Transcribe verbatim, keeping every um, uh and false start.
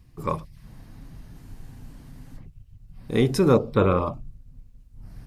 か。え、いつだったら、